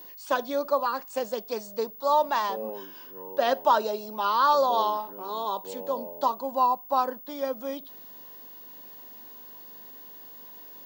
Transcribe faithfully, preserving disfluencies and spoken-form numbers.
Sadílková chce zetě s diplomem. Božo, Pepa je jí málo. No, a přitom taková partie, viď?